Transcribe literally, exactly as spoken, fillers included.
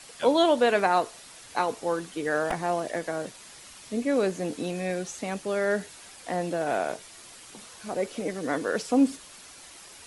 Yep. A little bit about outboard gear. I had like a, I think it was an Emu sampler and uh, God, I can't even remember some